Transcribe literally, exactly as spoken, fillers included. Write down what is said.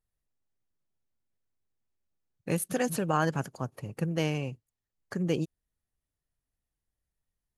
네, 스트레스를 많이 받을 것 같아. 근데, 근데 이,